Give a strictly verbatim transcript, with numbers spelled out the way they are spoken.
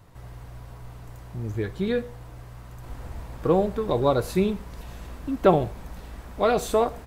Vamos ver aqui. Pronto, agora sim. Então, olha só